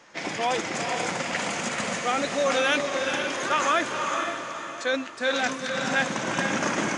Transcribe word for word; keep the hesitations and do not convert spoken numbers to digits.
Right. Round the corner then. That way. Turn, turn left, left.